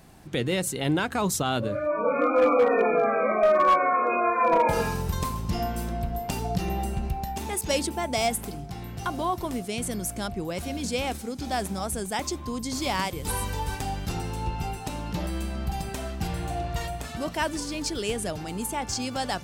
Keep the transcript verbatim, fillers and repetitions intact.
O P D S é na calçada. Respeite o pedestre. A boa convivência nos campi U F M G é fruto das nossas atitudes diárias. Bocados de Gentileza, uma iniciativa da